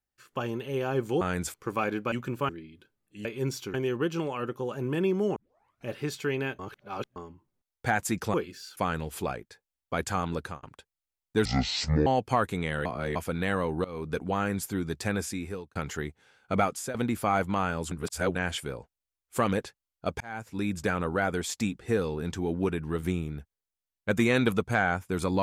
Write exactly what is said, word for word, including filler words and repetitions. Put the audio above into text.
by an A I voice provided by you can find read Insta and the original article and many more at historynet dot com. Patsy Clunk's Final Flight by Tom LeCompte. There's a small parking area off a narrow road that winds through the Tennessee Hill Country, about seventy-five miles from Nashville. From it, a path leads down a rather steep hill into a wooded ravine. At the end of the path, there's a large